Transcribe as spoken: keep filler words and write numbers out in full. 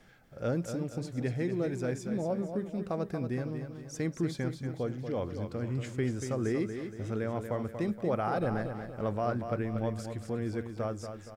Antes não conseguiria regularizar esse imóvel porque não estava atendendo cem por cento do Código de Obras. Então a gente fez essa lei, essa lei é uma forma temporária, né? Ela vale para imóveis que foram executados